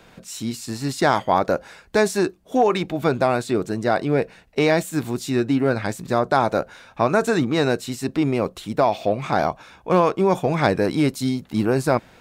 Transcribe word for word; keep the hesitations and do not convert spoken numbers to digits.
其实是下滑的，但是获利部分当然是有增加，因为 A I 伺服器的利润还是比较大的。好，那这里面呢，其实并没有提到鸿海哦，因为鸿海的业绩理论上